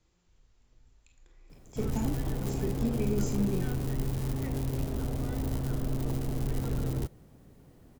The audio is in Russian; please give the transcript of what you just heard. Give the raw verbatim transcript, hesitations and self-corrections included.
титан после гибели земли